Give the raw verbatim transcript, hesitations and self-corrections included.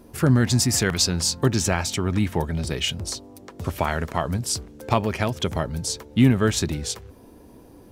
for emergency services or disaster relief organizations, for fire departments, public health departments, universities,